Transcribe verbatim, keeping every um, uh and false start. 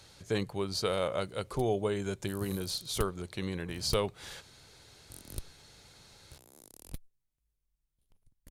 I think was uh, a, a cool way that the arenas serve the community. So